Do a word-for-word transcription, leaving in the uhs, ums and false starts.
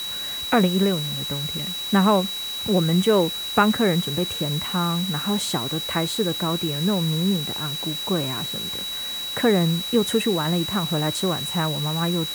二零一六年的冬天，然后我们就帮客人准备甜汤，然后小的台式的糕点，有那种迷你的昂菇桂啊什么的。客人又出去玩了一趟，回来吃晚餐，我妈妈又